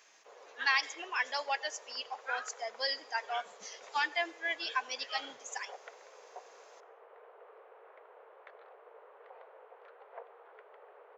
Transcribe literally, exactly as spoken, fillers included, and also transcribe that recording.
Maximum underwater speed of was double that of contemporary American design.